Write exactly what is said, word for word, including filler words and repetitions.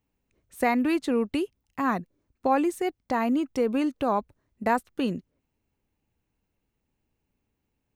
sandwich ᱨᱩᱴᱤ ᱟᱨ polycet dining table ᱴᱚᱯ dustbin